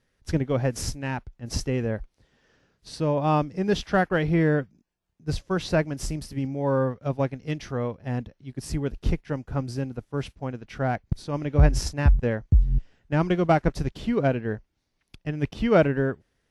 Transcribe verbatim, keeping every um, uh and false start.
it's going to go ahead, snap, and stay there. So um, in this track right here, this first segment seems to be more of like an intro, and you can see where the kick drum comes into the first point of the track. So I'm going to go ahead and snap there. Now I'm going to go back up to the cue editor, and in the cue editor,